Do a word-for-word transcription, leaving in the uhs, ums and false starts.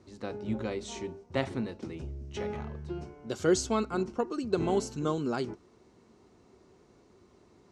that you guys should definitely check out. The first one, and probably the most known library